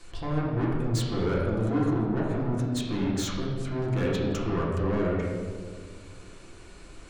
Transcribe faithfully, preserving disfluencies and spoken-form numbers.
Pliant rippling spur, and the vehicle, rocking with its speed, swept through the gate and tore up the road.